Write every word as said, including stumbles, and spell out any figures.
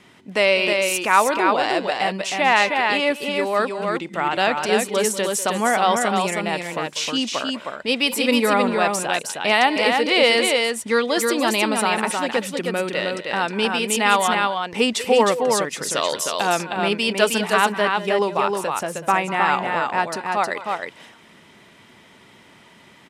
They, they scour, scour the web, the web and check, and check if, if your beauty product, product is listed, listed somewhere, somewhere else on the internet, on the internet for, cheaper. for cheaper. Maybe it's Maybe even your, it's own, your website. own website. And, and if it is, it is your listing, listing on Amazon, on Amazon actually gets actually demoted. Gets demoted. Um, maybe, um, it's, maybe now it's now on page four of the search results. Um, um, maybe it doesn't have that yellow box that says buy now or add to cart.